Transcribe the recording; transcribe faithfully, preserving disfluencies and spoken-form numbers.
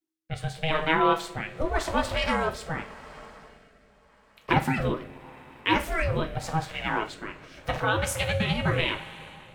They're supposed to be their offspring. Who were supposed to be their offspring? Everyone. Everyone was supposed to be their offspring. The promise given to Abraham.